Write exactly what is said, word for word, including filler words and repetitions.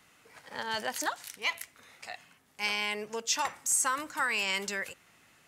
Uh, that's enough? Yep. Okay. And we'll chop some coriander.